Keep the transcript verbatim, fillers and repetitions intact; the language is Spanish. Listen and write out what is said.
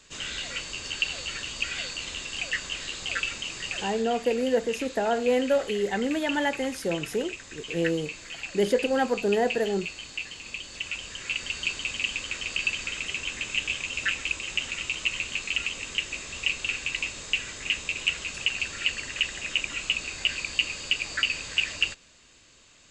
Ay, no, qué lindo, es que sí, estaba viendo y a mí me llama la atención, ¿sí? Eh, de hecho, tuve una oportunidad de preguntar.